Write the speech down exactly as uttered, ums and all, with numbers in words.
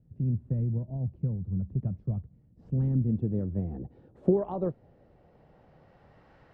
He and Faye were all killed when a pickup truck slammed into their van. Four other